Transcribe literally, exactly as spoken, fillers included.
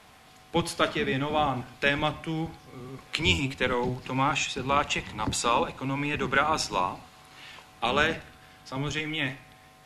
v podstatě věnován tématu knihy, kterou Tomáš Sedláček napsal, Ekonomie dobra a zla, ale samozřejmě